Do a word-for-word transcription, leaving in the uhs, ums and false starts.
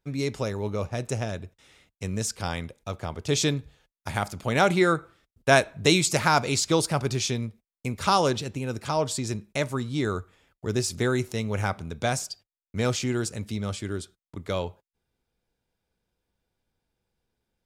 N B A player will go head to head in this kind of competition. I have to point out here that they used to have a skills competition in college at the end of the college season every year where this very thing would happen. The best male shooters and female shooters would go